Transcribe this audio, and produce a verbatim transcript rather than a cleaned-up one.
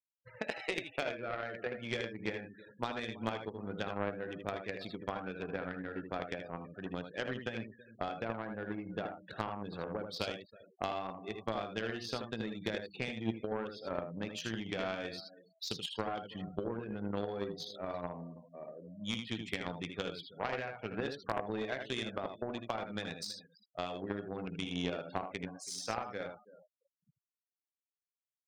Hey guys, all right. Thank you guys again. My name is Michael from the Downright Nerdy Podcast. You can find us at Downright Nerdy Podcast on pretty much everything. Uh, downright nerdy dot com is our website. Um, if uh, there is something that you guys can do for us, uh, make sure you guys subscribe to Bored and Annoyed's um, uh, YouTube channel, because right after this, probably actually in about forty-five minutes, uh, we're going to be uh, talking Saga